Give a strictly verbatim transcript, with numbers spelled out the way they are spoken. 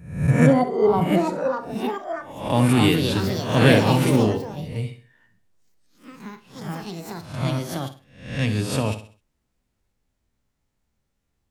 帮助眼睛，哦对，帮助哎，那个叫那个叫。